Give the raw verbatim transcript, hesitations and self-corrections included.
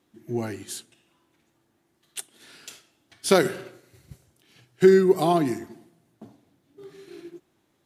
ways. So, who are you?